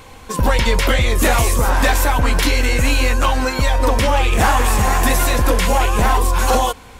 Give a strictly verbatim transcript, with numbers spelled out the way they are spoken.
Bringing bands out, that's how we get it in, only at the White House. This is the White House.